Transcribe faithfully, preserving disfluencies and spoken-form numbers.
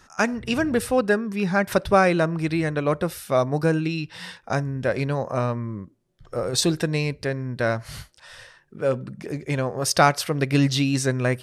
And even before them, we had Fatwa-i-Alamgiri and a lot of uh, Mughalli and, uh, you know, um, uh, Sultanate and, uh, uh, you know, starts from the Giljis and like